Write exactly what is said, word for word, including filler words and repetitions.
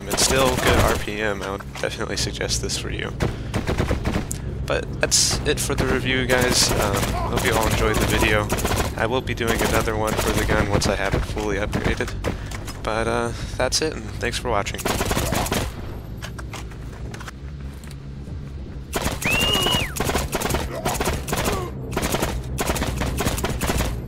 It's still good R P M, I would definitely suggest this for you. But that's it for the review, guys. Um, hope you all enjoyed the video. I will be doing another one for the gun once I have it fully upgraded. But uh, that's it, and thanks for watching.